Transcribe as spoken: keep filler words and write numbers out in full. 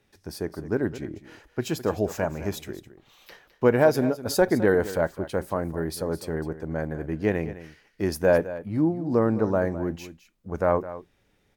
the sacred liturgy, but just their whole family history. But it has a, a secondary effect, which I find very salutary with the men in the beginning, is that you learned a language without